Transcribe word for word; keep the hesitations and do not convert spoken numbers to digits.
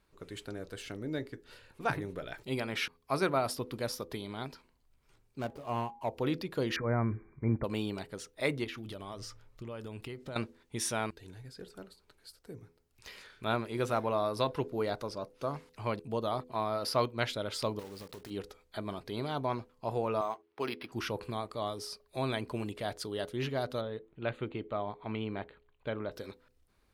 Isten éltessen mindenkit. Vágjunk bele. Igen, és azért választottuk ezt a témát, mert a, a politika is olyan, mint a mémek, ez egy és ugyanaz tulajdonképpen, hiszen... Tényleg ezért választottuk ezt a témát? Nem, igazából az apropóját az adta, hogy Boda a szak, mesteres szakdolgozatot írt ebben a témában, ahol a politikusoknak az online kommunikációját vizsgálta, legfőképpen a, a mémek területén.